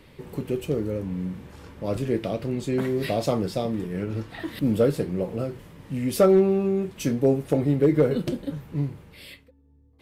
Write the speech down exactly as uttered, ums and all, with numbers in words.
豁咗出去㗎啦，唔話知你打通宵打三日三夜啦，唔使承諾啦，餘生全部奉獻俾佢。嗯。